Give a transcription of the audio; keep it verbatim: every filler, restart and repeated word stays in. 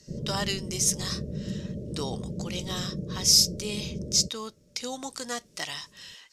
とあるんですが、どうもこれが発して血と手重くなったら